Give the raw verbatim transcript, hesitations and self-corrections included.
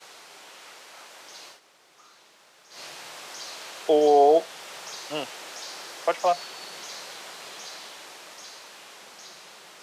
Ou... Hum, pode falar.